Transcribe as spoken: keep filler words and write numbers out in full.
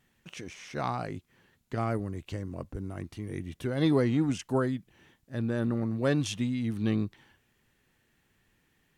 such a shy guy when he came up in nineteen eighty-two. Anyway, he was great. And then on Wednesday evening,